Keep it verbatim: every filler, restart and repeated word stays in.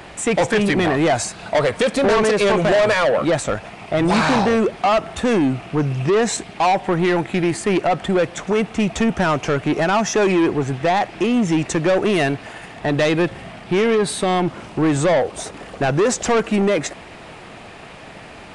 sixty minutes, yes. Okay, fifteen minutes in one hour. Yes, sir. And wow. you can do up to, with this offer here on Q V C, up to a twenty-two pound turkey. And I'll show you it was that easy to go in. And David, here is some results. Now this turkey next